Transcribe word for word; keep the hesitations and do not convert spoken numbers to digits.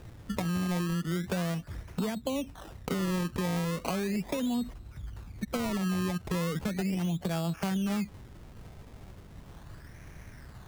también el grito IAPOS, eh, que obedecemos todas las medidas que ya teníamos trabajando